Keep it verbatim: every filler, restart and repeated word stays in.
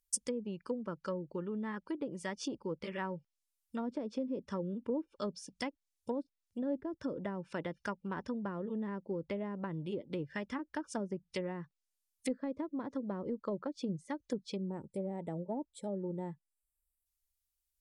Stay vì cung và cầu của Luna quyết định giá trị của Terrao. Nó chạy trên hệ thống Proof of Stake Post, nơi các thợ đào phải đặt cọc mã thông báo Luna của Terra bản địa để khai thác các giao dịch Terra. Việc khai thác mã thông báo yêu cầu các trình xác thực trên mạng Terra đóng góp cho Luna.